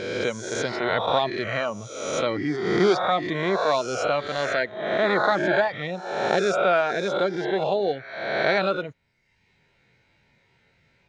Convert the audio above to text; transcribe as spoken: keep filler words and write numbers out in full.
Essentially, I prompted him. So he, he was prompting me for all this stuff, and I was like, I didn't prompt you back, man. I just, uh, I just dug this big hole. I got nothing to